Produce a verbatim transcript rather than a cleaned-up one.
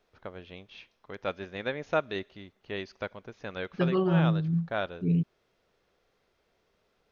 Ficava, gente, coitados, eles nem devem saber que, que é isso que tá acontecendo. Aí eu que Tá falei com ela, tipo, rolando. cara, Sim.